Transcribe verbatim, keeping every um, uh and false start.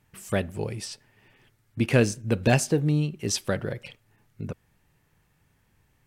Fred voice, because the best of me is Frederick.